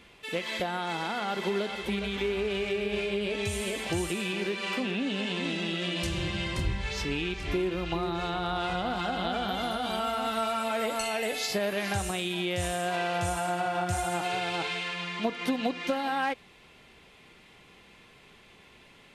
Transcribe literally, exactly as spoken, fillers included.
எட்டார் குலத்தினிலே குடியிருக்கும் ஸ்ரீ பெருமாளே சரணமையா. முத்து முத்தாய்